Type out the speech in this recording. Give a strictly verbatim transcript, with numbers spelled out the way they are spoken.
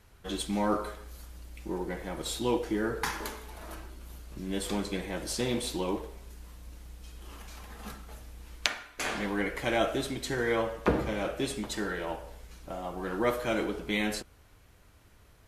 Just mark where we're going to have a slope here, and this one's going to have the same slope. And then we're going to cut out this material, cut out this material. Uh, we're going to rough cut it with the bandsaw.